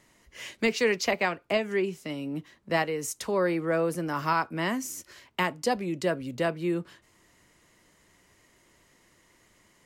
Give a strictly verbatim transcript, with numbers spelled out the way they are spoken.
Make sure to check out everything that is Tori Rose and the Hot Mess at w w w